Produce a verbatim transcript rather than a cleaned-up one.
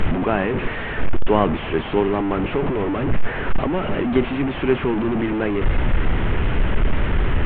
Bu gayet doğal bir süreç. Zorlanman çok normal ama geçici bir süreç olduğunu bilmen yeterli.